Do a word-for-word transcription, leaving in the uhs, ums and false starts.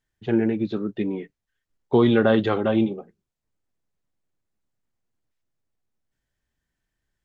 Tension लेने की जरूरत ही नहीं है। कोई लड़ाई झगड़ा ही नहीं भाई।